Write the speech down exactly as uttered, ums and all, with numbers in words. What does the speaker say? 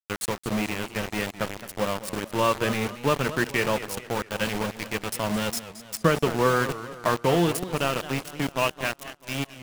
social media is going to be incoming as well. So we'd love any, love and appreciate all the support that anyone can give us on this. Spread the word. Our goal is to put out at least two podcasts a week.